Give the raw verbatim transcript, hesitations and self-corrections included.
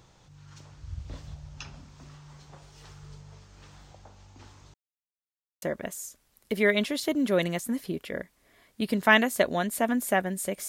Service. If you're interested in joining us in the future, you can find us at one seven seven six